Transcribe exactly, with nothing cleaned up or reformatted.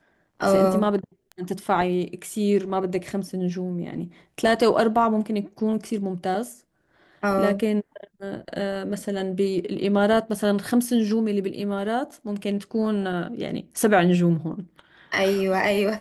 بس انت ما اه. بدك تدفعي كثير، ما بدك خمس نجوم يعني. ثلاثة وأربعة ممكن يكون كثير ممتاز. اه. لكن آه، آه، مثلا بالإمارات، مثلا خمس نجوم اللي بالإمارات ممكن تكون آه، يعني سبع نجوم هون. ايوه ايوه